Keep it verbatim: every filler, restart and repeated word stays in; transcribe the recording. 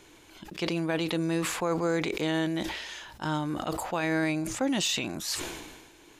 getting ready to move forward in um, acquiring furnishings.